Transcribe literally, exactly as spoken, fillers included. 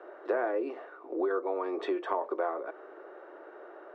Today, we're going to talk about